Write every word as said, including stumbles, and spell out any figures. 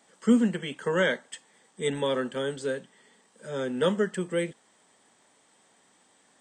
proven to be correct in modern times, that uh, number two great